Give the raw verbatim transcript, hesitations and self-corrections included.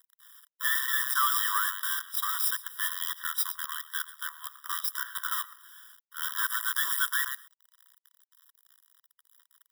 it tells you right then, sort of second midweek or something like that, that they're more supposed to have uh, effort that they need to make.